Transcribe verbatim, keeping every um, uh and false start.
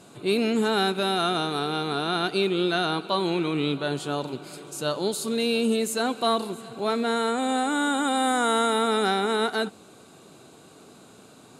إن هذا إلا قول البشر سأصليه سقر وما أدري